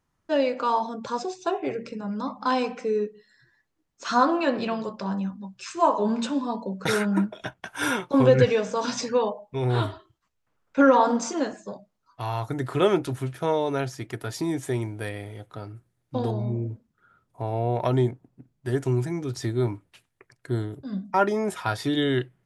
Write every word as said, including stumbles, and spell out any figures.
나이가 한 다섯 살 이렇게 났나? 아예 그 사 학년 이런 것도 아니야. 막 휴학 엄청 하고 그런 헐. 선배들이었어가지고 어. 별로 안 친했어. 아, 근데 그러면 좀 불편할 수 있겠다. 신입생인데 약간 어, 너무 어, 아니 내 동생도 지금 그 응. 할인 사실